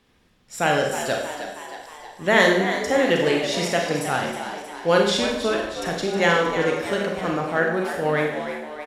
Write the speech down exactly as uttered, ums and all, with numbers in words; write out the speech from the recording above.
Silence still. Then, tentatively, she stepped inside, one shoe foot touching down with a click upon the hardwood flooring